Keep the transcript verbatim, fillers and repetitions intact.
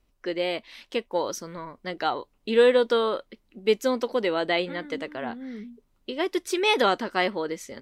クで結構そのなんかいろいろと別のとこで話題になってたから、うんうんうん、意外と知名度は高い方ですよ